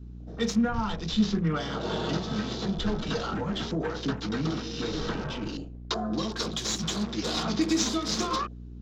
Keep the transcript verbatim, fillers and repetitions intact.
It's not. It's just a new app. Disney Zootopia. March fourth through three. Rated P G. Welcome to Zootopia. I think this is gonna stop.